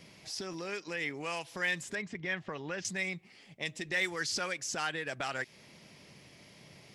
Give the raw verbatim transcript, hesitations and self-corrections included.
Absolutely. Well, friends, thanks again for listening. And today we're so excited about our